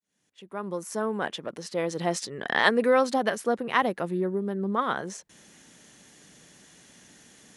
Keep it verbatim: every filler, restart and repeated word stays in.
She grumbled so much about the stairs at Heston, and the girls had that sloping attic over your room and Mama's.